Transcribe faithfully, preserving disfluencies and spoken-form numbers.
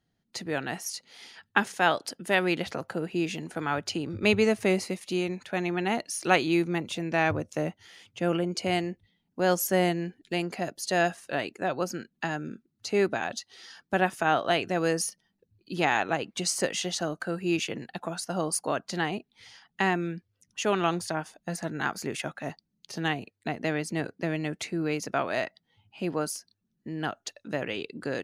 to be honest. I felt very little cohesion from our team. Maybe the first fifteen, twenty minutes, like you've mentioned there with the Joelinton, Wilson, link-up stuff, like that wasn't um, too bad. But I felt like there was, yeah, like just such little cohesion across the whole squad tonight. Um, Sean Longstaff has had an absolute shocker tonight. Like there is no, there are no two ways about it. He was not very good.